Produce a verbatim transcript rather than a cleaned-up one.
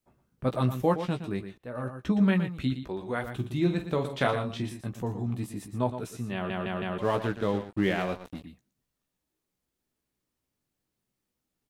But unfortunately, there are too many people who have to deal with those challenges and for whom this is not a scenario, rather though reality.